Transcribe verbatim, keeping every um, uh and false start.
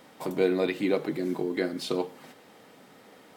a bit and let it heat up again and go again. So